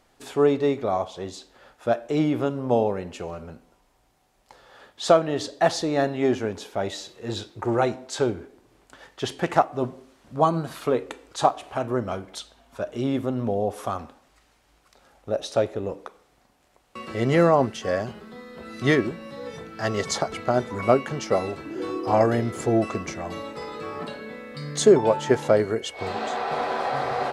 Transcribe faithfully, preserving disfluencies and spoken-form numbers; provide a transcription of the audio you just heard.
three D glasses for even more enjoyment. Sony's S E N user interface is great too. Just pick up the one flick touchpad remote for even more fun. Let's take a look. In your armchair, you and your touchpad remote control are in full control to watch your favourite sport.